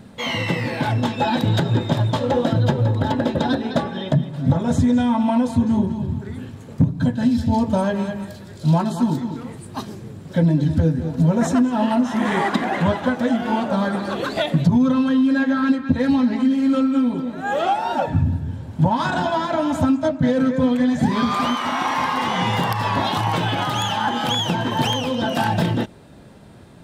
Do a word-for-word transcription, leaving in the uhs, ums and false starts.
మలసిన మనసులు ఒక్కటైపోతాయి. మనసు ఇక్కడ నేను చెప్పేది, వలసిన మనసులు ఒక్కటైపోతాయి. దూరమైన గాని ప్రేమ మిగిలినోళ్ళు వార వారం సంత పేరుతో కలిసి